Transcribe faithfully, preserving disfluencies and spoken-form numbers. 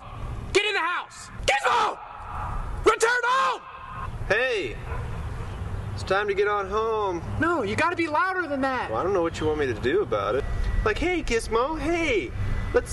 Get in the house! Gizmo! Return home! Hey, it's time to get on home. No, you gotta be louder than that. Well, I don't know what you want me to do about it. Like, hey, Gizmo, hey,